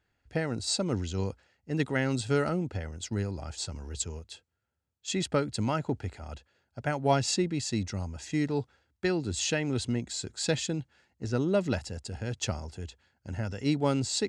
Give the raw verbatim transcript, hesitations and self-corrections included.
parents' summer resort in the grounds of her own parents' real-life summer resort. She spoke to Michael Pickard about why C B C drama Feudal, billed as Shameless Mink's succession, is a love letter to her childhood, and how the E one's